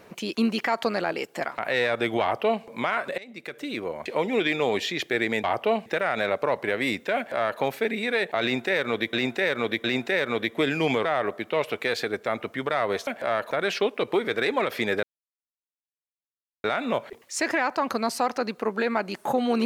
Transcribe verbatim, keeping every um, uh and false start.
indicato nella lettera. È adeguato, ma è indicativo. Ognuno di noi si sperimentato terrà nella propria vita a conferire all'interno di all'interno di all'interno di quel numero piuttosto che essere tanto più bravo e a stare sotto, e poi vedremo alla fine dell'anno. Si è creato anche una sorta di problema di comunicazione